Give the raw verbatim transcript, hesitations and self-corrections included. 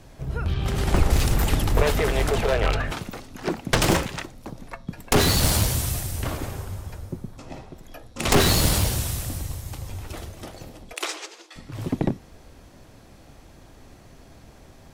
Противник устранен.